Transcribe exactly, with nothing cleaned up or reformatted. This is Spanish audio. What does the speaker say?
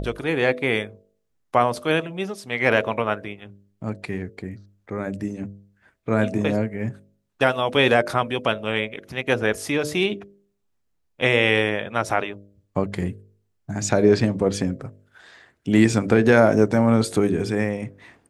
Yo creería que para escoger el mismo, se me quedaría con Ronaldinho. Ok, ok. Ronaldinho. Y Ronaldinho, pues ok. ya no pediría cambio para el nueve. Tiene que ser sí o sí eh, Nazario. Ok. Nazario cien por ciento. Listo, entonces ya, ya tenemos los tuyos. Eh.